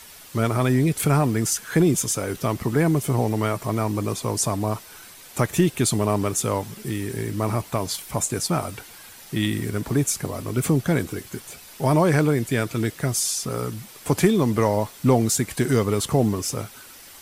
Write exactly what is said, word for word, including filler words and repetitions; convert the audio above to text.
Men han är ju inget förhandlingsgeni så att säga, utan problemet för honom är att han använder sig av samma taktiker som man använder sig av i, i Manhattans fastighetsvärld, i den politiska världen, och det funkar inte riktigt. Och han har ju heller inte egentligen lyckats eh, få till någon bra långsiktig överenskommelse